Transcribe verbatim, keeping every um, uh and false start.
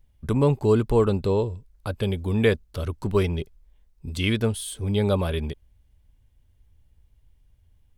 కుటుంబం కోల్పోవడంతో అతని గుండె తరుక్కుపోయింది, జీవితం శూన్యంగా మారింది.